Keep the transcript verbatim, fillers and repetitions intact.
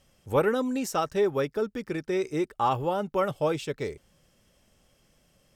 વર્ણમની સાથે વૈકલ્પિક રીતે એક આહ્વાન પણ હોઈ શકે.